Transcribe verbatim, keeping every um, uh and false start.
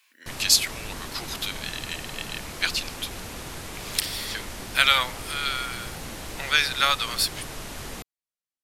une question courte et, et pertinente. Alors, euh, on va là, dans, c'est